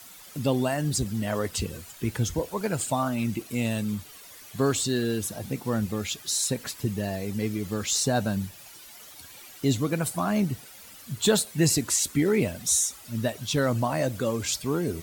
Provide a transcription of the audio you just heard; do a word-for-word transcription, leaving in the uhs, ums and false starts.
the lens of narrative, because what we're going to find in verses, I think we're in verse six today, maybe verse seven, is we're going to find just this experience that Jeremiah goes through